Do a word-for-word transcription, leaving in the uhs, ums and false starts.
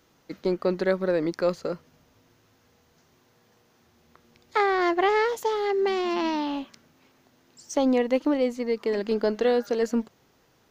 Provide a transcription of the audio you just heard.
que encontré fuera de mi casa. ¡Abrázame! Señor, déjeme decirle que de lo que encontré solo es un